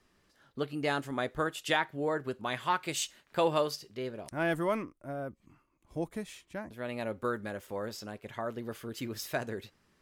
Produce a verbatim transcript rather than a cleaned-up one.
Looking down from my perch, Jack Ward with my hawkish co-host, David O. Hi, everyone. Uh, hawkish, Jack? I was running out of bird metaphors, and I could hardly refer to you as feathered.